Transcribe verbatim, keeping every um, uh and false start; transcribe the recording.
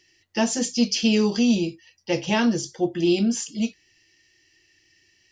Das ist die Theorie, der Kern des Problems liegt